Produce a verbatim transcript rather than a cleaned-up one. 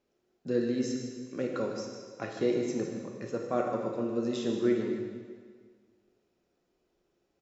The list makers are here in Singapore as a part of a conversation breeding.